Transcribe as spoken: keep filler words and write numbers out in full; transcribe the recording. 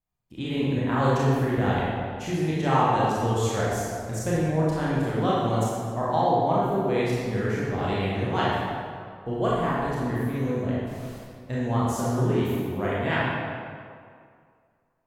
Eating an allergen-free diet, choosing a job that is low stress, and spending more time with your loved ones are all wonderful ways to nourish your body and your life. But what happens when you're feeling like and want some relief right now?